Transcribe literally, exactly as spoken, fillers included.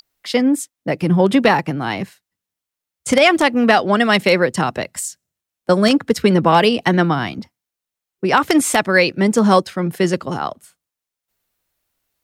actions that can hold you back in life. Today, I'm talking about one of my favorite topics, the link between the body and the mind. We often separate mental health from physical health.